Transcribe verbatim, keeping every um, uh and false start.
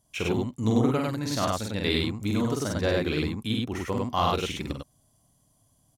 വർഷവും നൂറുകണക്കിന് ശാസ്ത്രജ്ഞരെയും വിനോദസഞ്ചാരികളെയും ഈ പുഷ്പം ആകർഷിക്കുന്നു.